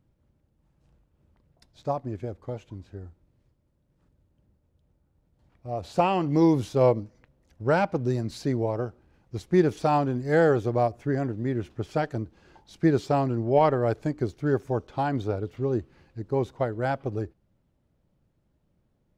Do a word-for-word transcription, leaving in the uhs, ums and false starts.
Stop me if you have questions here. Uh, sound moves um, rapidly in seawater. The speed of sound in air is about three hundred meters per second. Speed of sound in water, I think, is three or four times that. It's really, it goes quite rapidly.